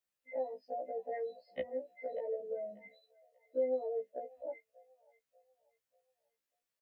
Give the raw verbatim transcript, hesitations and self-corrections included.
Verso de traducción del alemán. Nuevo texto.